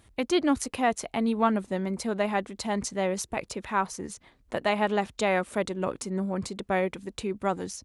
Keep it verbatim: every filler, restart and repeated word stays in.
It did not occur to any one of them until they had returned to their respective houses that they had left J. Elfreda locked in the haunted abode of the two brothers.